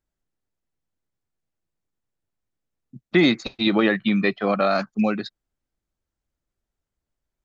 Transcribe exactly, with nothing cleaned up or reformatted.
Sí, sí, voy al gym, de hecho ahora tomo el